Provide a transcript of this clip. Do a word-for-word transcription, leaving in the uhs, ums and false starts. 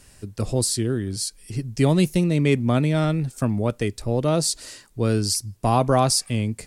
the whole series. The only thing they made money on, from what they told us, was Bob Ross Incorporated